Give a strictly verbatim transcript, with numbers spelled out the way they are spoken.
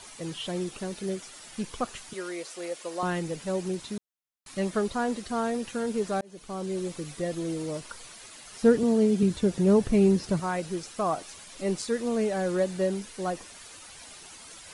and shiny countenance, he plucked furiously at the line that held me to, and from time to time turned his eyes upon me with a deadly look. Certainly he took no pains to hide his thoughts, and certainly I read them like